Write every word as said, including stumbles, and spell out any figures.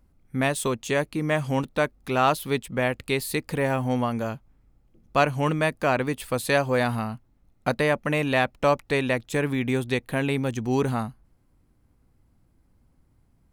ਮੈਂ ਸੋਚਿਆ ਕਿ ਮੈਂ ਹੁਣ ਤੱਕ ਕਲਾਸ ਵਿੱਚ ਬੈਠ ਕੇ ਸਿੱਖ ਰਿਹਾ ਹੋਵਾਂਗਾ, ਪਰ ਹੁਣ ਮੈਂ ਘਰ ਵਿੱਚ ਫਸਿਆ ਹੋਇਆ ਹਾਂ ਅਤੇ ਆਪਣੇ ਲੈਪਟਾਪ 'ਤੇ ਲੈਕਚਰ ਵੀਡੀਓਜ਼ ਦੇਖਣ ਲਈ ਮਜਬੂਰ ਹਾਂ।